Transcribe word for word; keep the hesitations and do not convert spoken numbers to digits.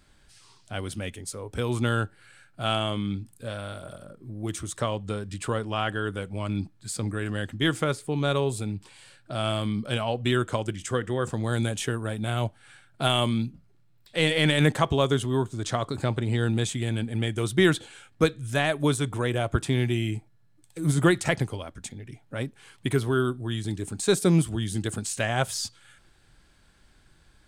I was making. So a Pilsner, um, uh, which was called the Detroit Lager, that won some Great American Beer Festival medals, and um, an alt beer called the Detroit Dwarf. I'm wearing that shirt right now. Um, and, and, and a couple others. We worked with a chocolate company here in Michigan and, and made those beers. But that was a great opportunity. It was a great technical opportunity, right? Because we're we're using different systems, we're using different staffs.